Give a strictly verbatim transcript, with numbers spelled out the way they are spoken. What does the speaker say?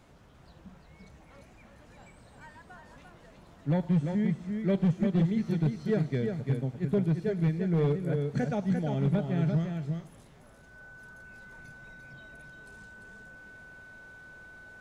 Là-dessus, là-dessus des mythes de cirque. Donc, Étoile de cirque est né le, très tardivement, le vingt et un juin.